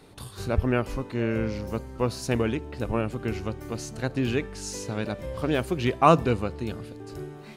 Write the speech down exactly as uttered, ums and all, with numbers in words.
C'est la première fois que je vote pas symbolique, la première fois que je vote pas stratégique. Ça va être la première fois que j'ai hâte de voter, en fait.